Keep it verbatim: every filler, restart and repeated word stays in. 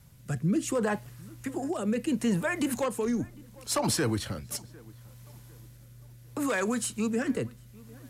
But make sure that people who are making things very difficult for you. Some say witch hunt. If you are a witch, you'll be hunted.